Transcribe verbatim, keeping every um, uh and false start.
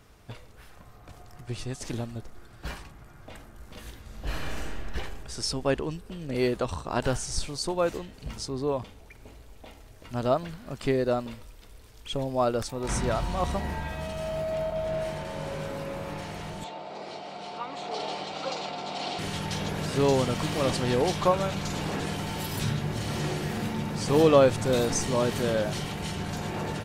Wo bin ich jetzt gelandet? Ist es so weit unten? Nee, doch. Ah, das ist schon so weit unten. So, so. Na dann. Okay, dann schauen wir mal, dass wir das hier anmachen. So, dann gucken wir, dass wir hier hochkommen. So läuft es, Leute.